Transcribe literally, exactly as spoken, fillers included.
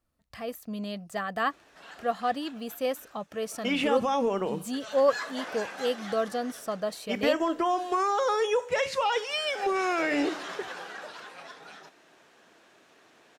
अट्ठाइस मिनेट जाँदा प्रहरी विशेष अपरेसन ग्रुप जिओईको एक दर्जन सदस्यले